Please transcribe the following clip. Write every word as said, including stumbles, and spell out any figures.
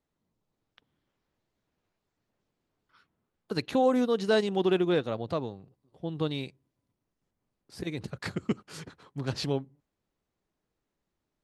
だって恐竜の時代に戻れるぐらいだから、もう多分、本当に制限なく昔も